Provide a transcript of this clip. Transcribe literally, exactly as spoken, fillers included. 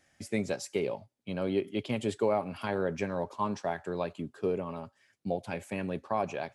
these things at scale. You know, you, you can't just go out and hire a general contractor like you could on a multifamily project.